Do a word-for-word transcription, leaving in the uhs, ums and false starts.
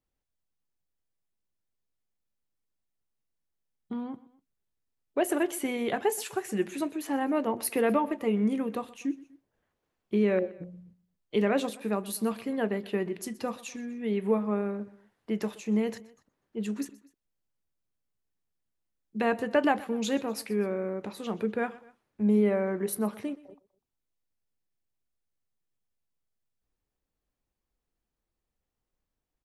Mm. Ouais, c'est vrai que c'est. Après, je crois que c'est de plus en plus à la mode, hein, parce que là-bas, en fait, t'as une île aux tortues. Et, euh, et là-bas, genre, tu peux faire du snorkeling avec euh, des petites tortues et voir euh, des tortues naître. Et du coup, c'est- bah, peut-être pas de la plongée parce que, euh, perso, j'ai un peu peur. Mais euh, le snorkeling,